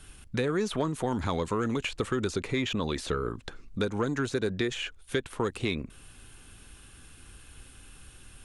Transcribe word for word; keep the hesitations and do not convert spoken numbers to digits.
There is one form, however, in which the fruit is occasionally served, that renders it a dish fit for a king.